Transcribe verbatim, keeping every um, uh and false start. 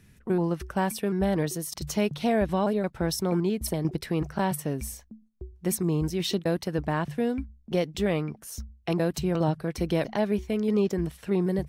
Rule of classroom manners is to take care of all your personal needs and between classes. This means you should go to the bathroom, get drinks, and go to your locker to get everything you need in the three minutes